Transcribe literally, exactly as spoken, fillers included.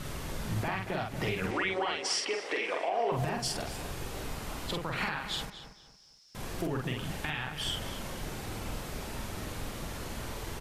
backup data, rewind, skip data, all of that stuff. So perhaps forward-thinking apps